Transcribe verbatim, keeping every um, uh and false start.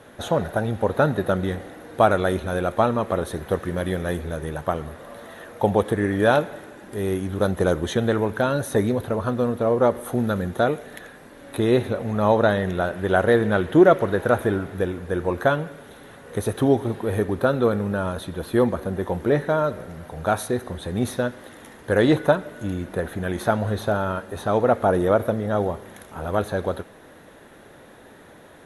Zona tan importante también para la isla de La Palma, para el sector primario en la isla de La Palma. Con posterioridad eh, y durante la erupción del volcán seguimos trabajando en otra obra fundamental, que es una obra en la, de la red en altura por detrás del, del, del volcán, que se estuvo ejecutando en una situación bastante compleja, con gases, con ceniza, pero ahí está, y te, finalizamos esa, esa obra para llevar también agua a la balsa de Cuatro.